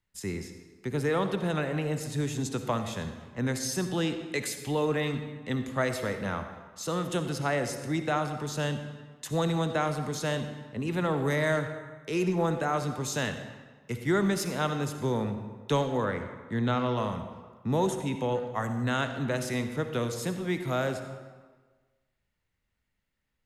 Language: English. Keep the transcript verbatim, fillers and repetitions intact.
because they don't depend on any institutions to function, and they're simply exploding in price right now. Some have jumped as high as three thousand percent, twenty-one thousand percent, and even a rare eighty-one thousand percent. If you're missing out on this boom, don't worry, you're not alone. Most people are not investing in crypto simply because